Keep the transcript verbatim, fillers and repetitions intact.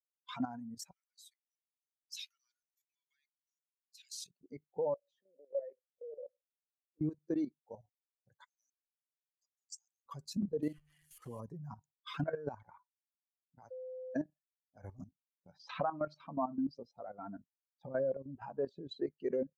하나님이 사랑할 수 있고 사랑하는 부모가 있고 자식이 있고 친구가 있고 이웃들이 있고 거친들이 그 어디나 하늘나라 여러분 사랑을 사모하면서 살아가는 저와 여러분 다 되실 수 있기를